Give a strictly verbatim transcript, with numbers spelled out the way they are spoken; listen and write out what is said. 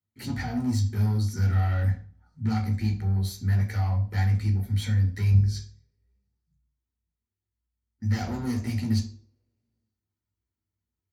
keep having these bills that are blocking people's medical, banning people from certain things, that one way of thinking is